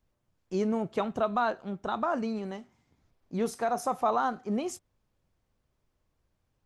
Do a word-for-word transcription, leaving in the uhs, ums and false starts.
E não, que é um, traba, um trabalhinho, né? E os caras só falam, ah, e nem